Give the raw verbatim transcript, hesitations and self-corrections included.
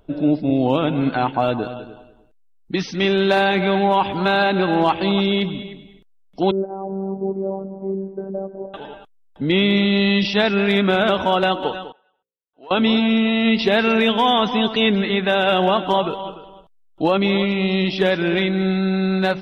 كفوا أحد. بسم الله الرحمن الرحيم. قل أعوذ برب الفلق من شر ما خلق ومن شر غاسق إذا وقب ومن شر النفاثات